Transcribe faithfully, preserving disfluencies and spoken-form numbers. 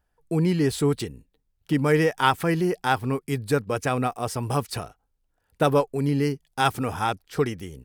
उनीले सोचिन् कि मैले आफैले आफ्नो इज्जत बचाउन असम्भव छ, तब उनीले आफ्नो हात छोडिदिइन्।